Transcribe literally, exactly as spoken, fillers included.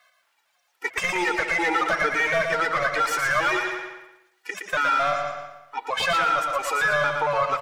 Pequeño, pequeño nota que tiene que ver con la que soy hoy, que está apoyando, sponsoreada por la